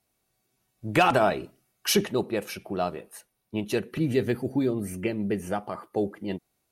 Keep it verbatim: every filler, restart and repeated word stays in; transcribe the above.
Gadaj! krzyknął pierwszy kulawiec, niecierpliwie wychuchując z gęby zapach połkniętego